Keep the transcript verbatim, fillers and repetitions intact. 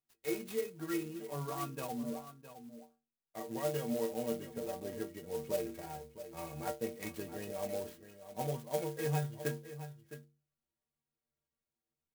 A J Green or Rondale Moore? Uh, Rondale Moore only because I believe he'll get more play time. Um, I think A J Green almost, almost, almost eight hundred fifty.